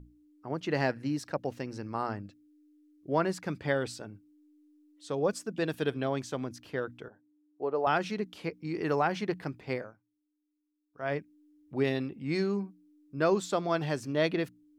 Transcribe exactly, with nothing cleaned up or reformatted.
I want you to have these couple things in mind. One is comparison. So what's the benefit of knowing someone's character? Well, it allows you to it allows you to compare, right? When you know someone has negative